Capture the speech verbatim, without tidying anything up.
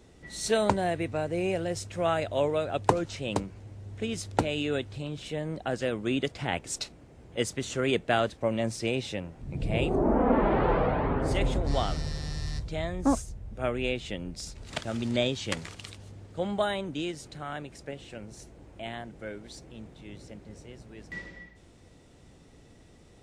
So now everybody, let's try oral approaching. Please pay your attention as I read the text, especially about pronunciation, okay? Section one. Tense oh. variations, combination. Combine these time expressions and verbs into sentences with